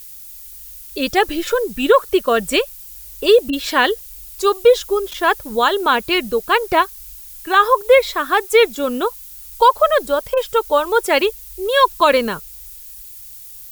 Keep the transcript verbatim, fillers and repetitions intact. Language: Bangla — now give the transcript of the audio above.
এটা ভীষণ বিরক্তিকর যে এই বিশাল চব্বিশ গুণ সাত ওয়ালমার্টের দোকানটা গ্রাহকদের সাহায্যের জন্য কখনও যথেষ্ট কর্মচারী নিয়োগ করে না।